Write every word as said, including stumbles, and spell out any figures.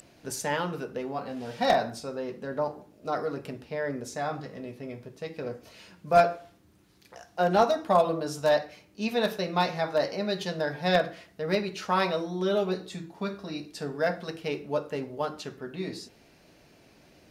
the sound that they want in their head, so they, they're don't, not really comparing the sound to anything in particular. But another problem is that even if they might have that image in their head, they're maybe trying a little bit too quickly to replicate what they want to produce.